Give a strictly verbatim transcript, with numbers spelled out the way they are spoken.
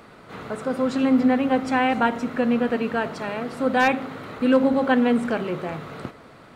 उसका social engineering अच्छा है, बातचीत करने का तरीका अच्छा है, सो दैट ये लोगों को कन्विंस कर लेता है।